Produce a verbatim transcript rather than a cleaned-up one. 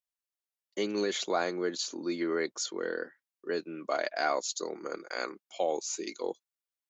English language lyrics were written by Al Stillman and Paul Siegel.